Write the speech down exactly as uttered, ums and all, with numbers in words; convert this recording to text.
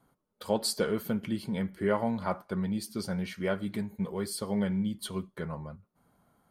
Trotz der öffentlichen Empörung hat der Minister seine schwerwiegenden Äußerungen nie zurückgenommen.